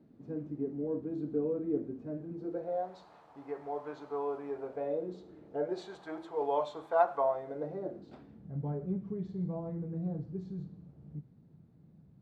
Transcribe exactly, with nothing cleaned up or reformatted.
You tend to get more visibility of the tendons of the hands. You get more visibility of the veins. And this is due to a loss of fat volume in the hands. And by increasing volume in the hands, this is